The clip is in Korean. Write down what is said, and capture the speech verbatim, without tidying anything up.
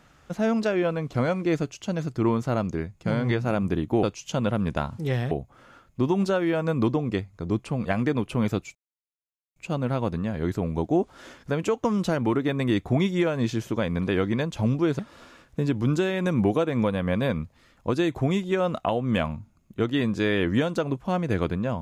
사용자위원은 경영계에서 추천해서 들어온 사람들, 경영계 음. 사람들이고 추천을 합니다. 예. 노동자위원은 노동계, 그러니까 노총, 양대 노총에서 추, 추천을 하거든요. 여기서 온 거고. 그다음에 조금 잘 모르겠는 게 공익위원이실 수가 있는데 여기는 정부에서. 근데 이제 문제는 뭐가 된 거냐면은 어제 공익위원 아홉 명, 여기 이제 위원장도 포함이 되거든요.